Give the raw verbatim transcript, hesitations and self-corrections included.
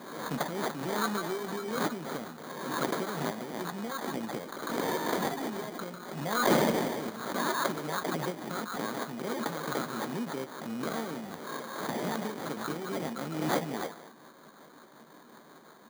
In case you hear him reveal your listening pin, the Twitter handle is Marketing Dick. Having record, now that it is, to the Marketing Dick podcast, and then talk about his new bit, Knowing. I have it for David and Unleashed Tonight.